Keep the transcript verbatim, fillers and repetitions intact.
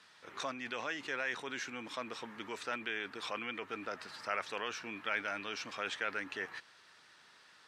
کاندیداهایی که رأی خودشون رو میخوان بگفتن به خانم لوپن، طرفداراشون، رأی دهندگانشون خواهش کردن که